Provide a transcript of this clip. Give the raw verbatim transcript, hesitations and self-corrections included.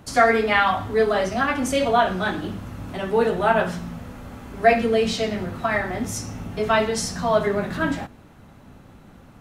starting out realizing, oh, I can save a lot of money and avoid a lot of regulation and requirements if I just call everyone a contractor.